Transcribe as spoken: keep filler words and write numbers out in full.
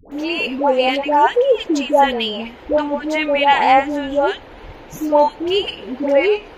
कि भैया ने कहा कि ये चीज़ा नहीं है, तो मुझे मेरा एज यूजुअल स्मोकी ग्रिल